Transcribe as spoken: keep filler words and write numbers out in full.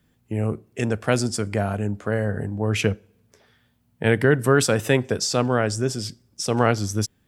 you know, in the presence of God in prayer and worship. And a good verse, I think, that summarizes this is summarizes this